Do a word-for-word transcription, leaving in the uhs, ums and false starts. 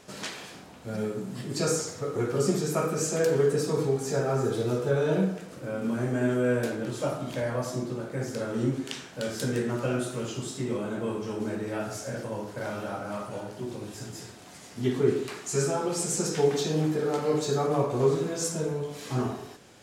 Účast, prosím, představte se, uveďte svou funkci a název žadatele. Moje jméno je Miroslav Pícha, já vás to také zdravím. Jsem jednatelem společnosti Joe nebo Joe Media S R O, která žádá o tuto licenci. Děkuji. Seznámil jste se s poučením, které vám bylo předáno, porozuměl jste mu? Ano.